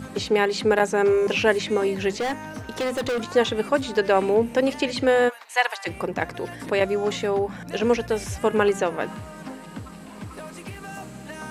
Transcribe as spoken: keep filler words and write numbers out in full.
Śmialiśmy razem, drżeliśmy o ich życie i kiedy zaczęły dzieci nasze wychodzić do domu, to nie chcieliśmy zerwać tego kontaktu. Pojawiło się, że może to sformalizować.